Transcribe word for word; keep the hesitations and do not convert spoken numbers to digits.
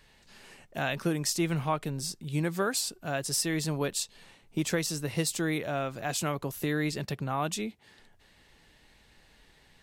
uh, including Stephen Hawking's Universe. Uh, it's a series in which he traces the history of astronomical theories and technology.